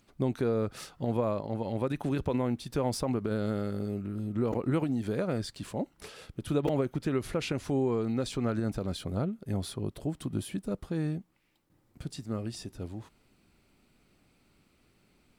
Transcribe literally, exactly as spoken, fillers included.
Donc euh, on, va, on, va, on va découvrir pendant une petite heure ensemble ben, leur, leur univers et ce qu'ils font. Mais tout d'abord, on va écouter le Flash Info national et international et on se retrouve tout de suite après. Petite Marie, c'est à vous.